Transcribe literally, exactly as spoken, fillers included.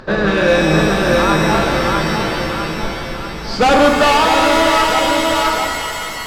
सरदार